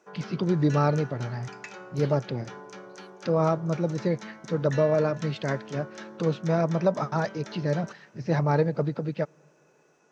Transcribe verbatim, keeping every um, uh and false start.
किसी को भी बीमार नहीं पड़ना है, ये बात तो है। तो आप मतलब जैसे जो डब्बा वाला आपने स्टार्ट किया, तो उसमें आप मतलब हाँ, एक चीज़ है ना, जैसे हमारे में कभी-कभी क्या